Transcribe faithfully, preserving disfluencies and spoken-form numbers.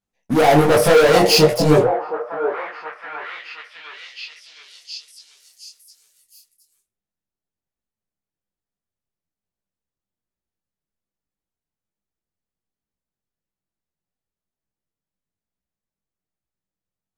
يعني ما فرقتش كتير.